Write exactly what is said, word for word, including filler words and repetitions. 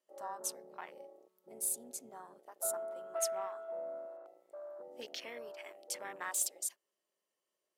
The dogs were quiet and seemed to know that something was wrong. They carried him to our master's